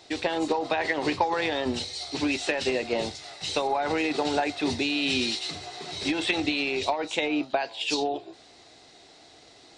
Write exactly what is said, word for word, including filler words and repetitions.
you can go back and recover and reset it again. So I really don't like to be using the arcade batch tool.